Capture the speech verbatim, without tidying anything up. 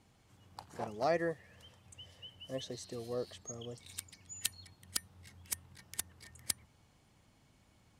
Got a lighter. Actually still works probably.